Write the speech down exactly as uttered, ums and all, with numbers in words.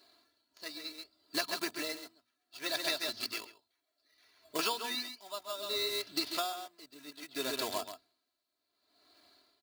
Ça y est, la coupe est pleine, je vais la faire cette vidéo. Aujourd'hui, on va parler des femmes et de l'étude de la Torah.